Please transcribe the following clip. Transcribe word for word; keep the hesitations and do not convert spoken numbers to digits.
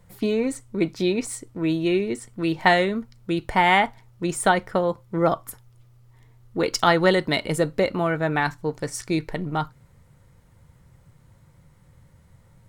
Refuse, reduce, reuse, rehome, repair, recycle, rot. Which I will admit is a bit more of a mouthful for scoop and muck.